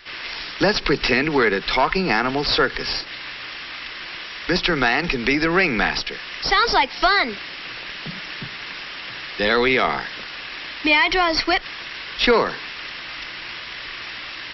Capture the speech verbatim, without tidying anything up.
Let's pretend we're at a talking animal circus. Mister Man can be the ringmaster. Sounds like fun. There we are. May I draw his whip? Sure.